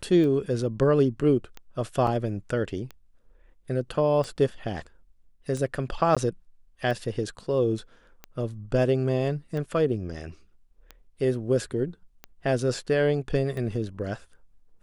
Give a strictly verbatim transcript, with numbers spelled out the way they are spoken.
Two is a burly brute of five and thirty, in a tall, stiff hat. Is a composite as to his clothes of betting man and fighting man. Is whiskered, has a staring pin in his breast,